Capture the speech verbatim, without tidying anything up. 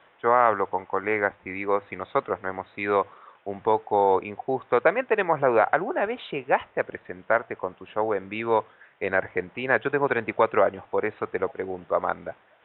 yo hablo con colegas y digo, si nosotros no hemos sido un poco injustos, también tenemos la duda, ¿alguna vez llegaste a presentarte con tu show en vivo en Argentina? Yo tengo treinta y cuatro años, por eso te lo pregunto, Amanda.